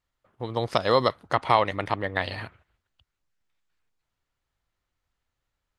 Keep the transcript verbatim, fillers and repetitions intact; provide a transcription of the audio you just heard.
ผมสงสัยว่าแบบกะเพราเนี่ยมันทำยังไงอะฮะ